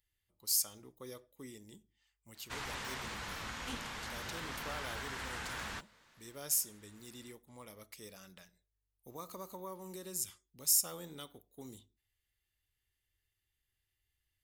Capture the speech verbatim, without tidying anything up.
ku ssanduuko ya Queen mu kibuga Edinburgh ate emitwalo abiri mu etaano be baasimba ennyiriri okumulabako e London. Obwakabaka bwa Bungereza bwassaawo ennaku kkumi